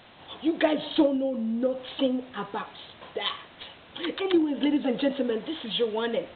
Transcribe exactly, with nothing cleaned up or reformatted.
You guys don't know nothing about that. Anyways, ladies and gentlemen, this is your warning.